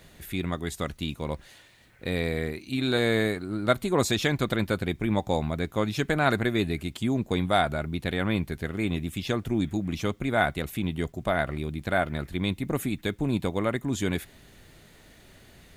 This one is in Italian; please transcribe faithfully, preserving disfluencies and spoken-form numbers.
firma questo articolo. Eh, il, l'articolo seicentotrentatré, primo comma del Codice Penale prevede che chiunque invada arbitrariamente terreni e edifici altrui, pubblici o privati, al fine di occuparli o di trarne altrimenti profitto, è punito con la reclusione